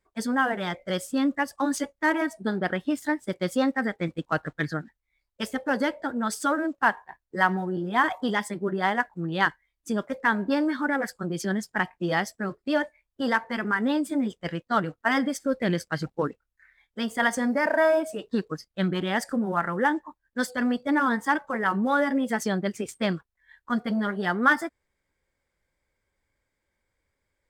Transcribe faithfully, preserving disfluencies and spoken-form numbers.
Es una vereda de trescientas once hectáreas donde registran setecientas setenta y cuatro personas. Este proyecto no solo impacta la movilidad y la seguridad de la comunidad, sino que también mejora las condiciones para actividades productivas y la permanencia en el territorio para el disfrute del espacio público. La instalación de redes y equipos en veredas como Barro Blanco nos permiten avanzar con la modernización del sistema, con tecnología más